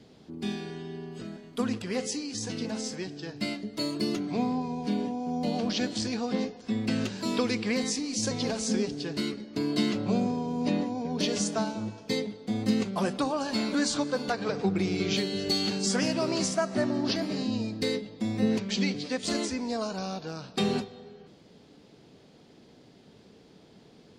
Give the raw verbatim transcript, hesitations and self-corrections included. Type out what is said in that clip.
Tolik věcí se ti na světě může přihodit, tolik věcí se ti na světě může stát, ale tohle, kdo je schopen takhle ublížit, svědomí snad nemůže mít, vždyť tě přeci měla ráda.